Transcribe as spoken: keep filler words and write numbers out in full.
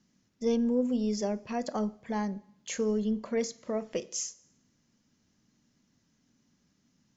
They move is a part of plan to increase profits.